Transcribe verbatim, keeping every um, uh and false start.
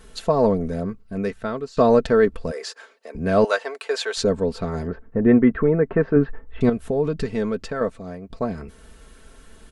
following them, and they found a solitary place, and Nell let him kiss her several times, and in between the kisses she unfolded to him a terrifying plan.